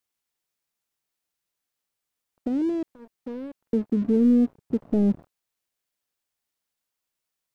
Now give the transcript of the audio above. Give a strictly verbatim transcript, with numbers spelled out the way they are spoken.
Самое большое произведение в Петах.